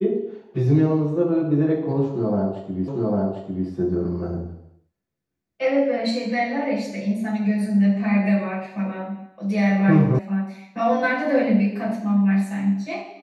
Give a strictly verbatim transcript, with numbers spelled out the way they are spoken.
Bizim yanımızda böyle bilerek konuşmuyorlarmış gibi, konuşmuyorlarmış gibi hissediyorum ben. Evet, böyle şey derler ya, işte insanın gözünde perde var falan. O diğer Hı hı. varlıkta falan. Ya onlarda da öyle bir katman var sanki.